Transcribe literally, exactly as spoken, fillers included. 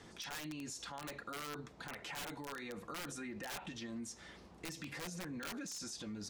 Chinese tonic herb kind of category of herbs, the adaptogens, is because their nervous system is